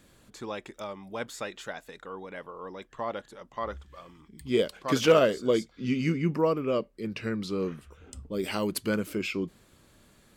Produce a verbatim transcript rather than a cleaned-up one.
to like um, website traffic or whatever, or like product uh, product. Um, yeah, because Jai, like you, you you brought it up in terms of like how it's beneficial